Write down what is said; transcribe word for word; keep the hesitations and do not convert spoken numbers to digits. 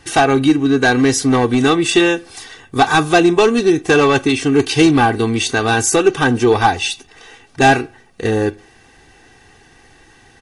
فراگیر بوده در مصر نابینا میشه و اولین بار میدونید تلاوت ایشون رو کی مردم میشنون؟ سال پنجاه و هشت در